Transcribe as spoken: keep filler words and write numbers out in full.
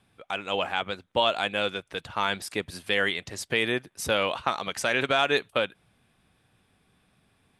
I don't know what happens, but I know that the time skip is very anticipated, so I'm excited about it. But